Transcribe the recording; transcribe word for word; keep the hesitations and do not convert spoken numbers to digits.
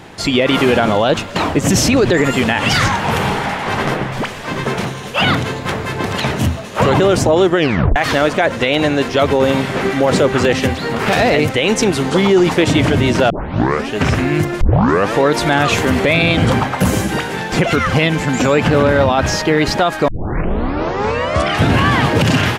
See Yeti do it on the ledge, is to see what they're going to do next. So Killer slowly bringing back. Now he's got Dane in the juggling, more so position. Okay. And Dane seems really fishy for these uh, pushes. Mm-hmm. Forward smash from Bane. Tipper pin from Joy Killer. Lots of scary stuff going on.